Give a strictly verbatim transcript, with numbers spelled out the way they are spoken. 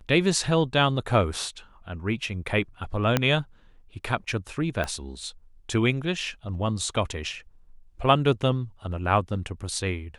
Davis held down the coast, and reaching Cape Apollonia, he captured three vessels, two English and one Scottish, plundered them and allowed them to proceed.